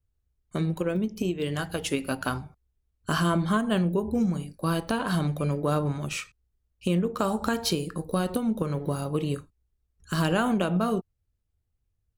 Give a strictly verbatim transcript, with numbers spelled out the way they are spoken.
Emikoro miti ibiri n'akacweka kamwe. Aha muhanda nigwo gumwe kwata aha mukono gwa bumosho. Hindukaho kakye okwate omukono gwa buryo. Aha roundabout